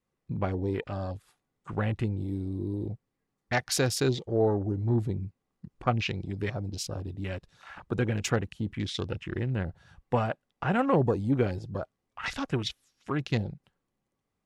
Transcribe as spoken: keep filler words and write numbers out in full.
by way of granting you accesses or removing, punishing you. They haven't decided yet, but they're going to try to keep you so that you're in there. But I don't know about you guys, but I thought there was freaking